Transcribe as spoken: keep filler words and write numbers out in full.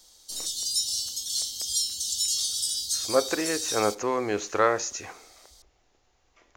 смотреть анатомию страсти.